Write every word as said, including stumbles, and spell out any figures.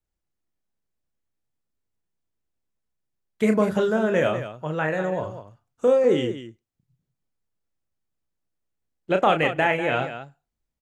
เกมบอยคัลเลอร์เลยเหรอออนไลน์ได้แล้วเหรอเฮ้ยแล้วต่อเน็ตได้งี้เหรอ